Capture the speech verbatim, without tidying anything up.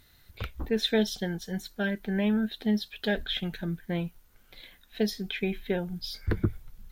This residence inspired the name of his production company, Pheasantry Films.